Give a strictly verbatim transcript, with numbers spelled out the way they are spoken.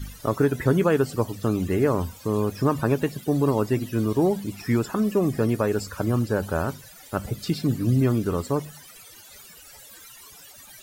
어, 그래도 변이 바이러스가 걱정인데요. 어, 중앙방역대책본부는 어제 기준으로 이 주요 삼 종 변이 바이러스 감염자가 백칠십육 명이 들어서